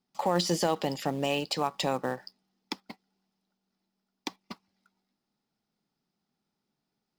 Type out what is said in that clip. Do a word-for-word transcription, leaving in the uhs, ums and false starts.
Course is open from May to October.